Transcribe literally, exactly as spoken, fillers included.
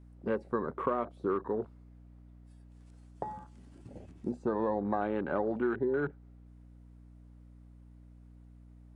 That's from a crop circle. This is a little Mayan elder here.